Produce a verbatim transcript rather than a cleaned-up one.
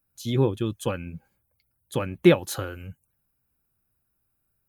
机会，我就转转调成